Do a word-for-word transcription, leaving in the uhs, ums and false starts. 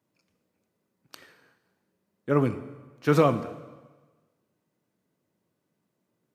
여러분, 죄송합니다.